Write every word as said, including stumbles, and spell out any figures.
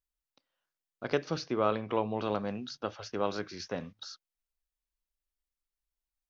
Aquest festival inclou molts elements de festivals existents.